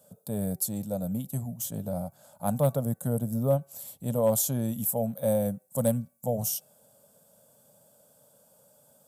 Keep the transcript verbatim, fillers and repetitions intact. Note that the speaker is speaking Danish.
det til et eller andet mediehus eller andre, der vil køre det videre, eller også i form af, hvordan vores